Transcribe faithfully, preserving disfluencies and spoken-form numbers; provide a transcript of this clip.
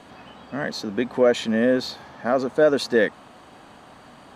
Alright, so the big question is, how's it feather stick?